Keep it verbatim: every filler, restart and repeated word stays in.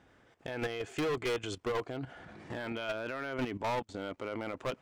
and the fuel gauge is broken, and uh, I don't have any bulbs in it, but I'm going to put